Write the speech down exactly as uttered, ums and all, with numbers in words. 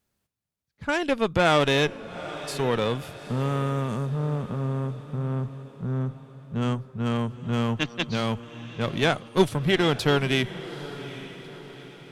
Kind of about it. Sort of. Uh, uh, uh, uh, uh, no, no, no, no, no. Yeah. Oh, From Here to Eternity.